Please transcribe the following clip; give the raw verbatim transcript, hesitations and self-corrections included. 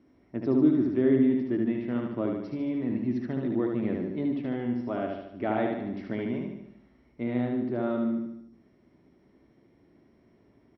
And so Luke is very new to the Nature Unplugged team, and he's currently working as an intern slash guide in training. And um,